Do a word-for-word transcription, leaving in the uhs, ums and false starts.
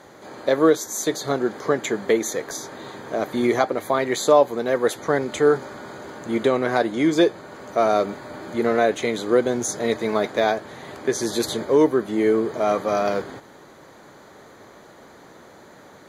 Everest six hundred printer basics. Uh, if you happen to find yourself with an Everest printer, you don't know how to use it, um, you don't know how to change the ribbons, anything like that, this is just an overview of uh,